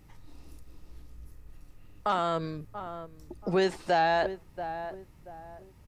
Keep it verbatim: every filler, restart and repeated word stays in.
Um, um, with that, with that, with that.